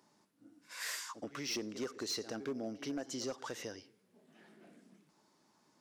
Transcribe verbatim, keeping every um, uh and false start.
En plus, j'aime dire que c'est un peu mon climatiseur préféré.